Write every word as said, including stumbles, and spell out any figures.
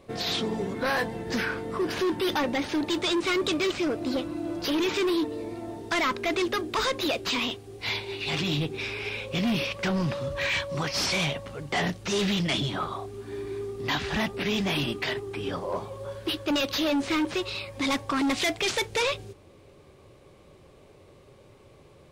सूरत। खूबसूरती और बदसूरती तो इंसान के दिल से होती है, चेहरे से नहीं। और आपका दिल तो बहुत ही अच्छा है। यानी यानी तुम मुझसे डरती भी नहीं हो, नफरत भी नहीं करती हो। इतने अच्छे इंसान से भला कौन नफरत कर सकता है?